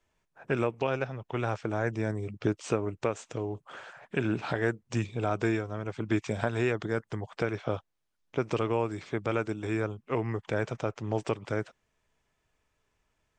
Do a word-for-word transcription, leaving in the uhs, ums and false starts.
الأطباق اللي احنا بناكلها في العادي، يعني البيتزا والباستا والحاجات دي العادية ونعملها في البيت، يعني هل هي بجد مختلفة للدرجة دي في بلد اللي هي الأم بتاعتها، بتاعت المصدر بتاعتها؟